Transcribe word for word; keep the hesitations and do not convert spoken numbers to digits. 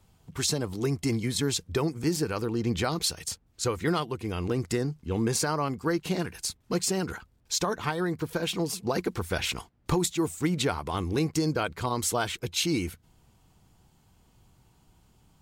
percent of LinkedIn users don't visit other leading job sites. So if you're not looking on LinkedIn, you'll miss out on great candidates like Sandra. Start hiring professionals like a professional. Post your free job on linkedin dot com slash achieve